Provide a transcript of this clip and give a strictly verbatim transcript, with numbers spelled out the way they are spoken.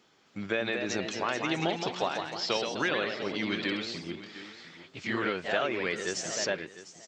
then it is implied that you multiply. So really, what you would do is, you would, if you were to evaluate this and set it